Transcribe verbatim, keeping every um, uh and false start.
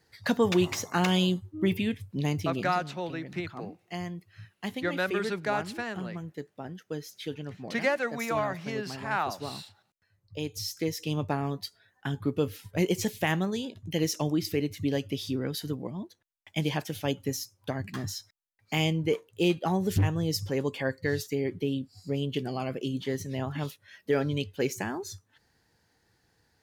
A couple of weeks, I reviewed nineteen of God's holy people, and I think you're my members favorite of God's one family. Among the bunch was Children of Morta. Together That's we are His house. As well. It's this game about a group of. It's a family that is always fated to be like the heroes of the world, and they have to fight this darkness. And it all the family is playable characters. They they range in a lot of ages, and they all have their own unique play styles.